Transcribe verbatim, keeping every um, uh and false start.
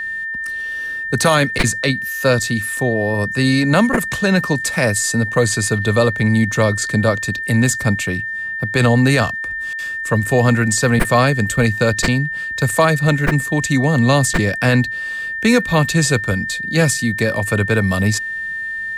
The time is eight thirty-four. The number of clinical tests in the process of developing new drugs conducted in this country have been on the up, from four hundred seventy-five in twenty thirteen to five hundred forty-one last year. And being a participant, yes, you get offered a bit of money.